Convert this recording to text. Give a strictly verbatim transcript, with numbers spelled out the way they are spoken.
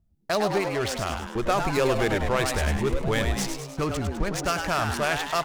Elevate your style without the elevated price tag with Quince. Go to quince dot com slash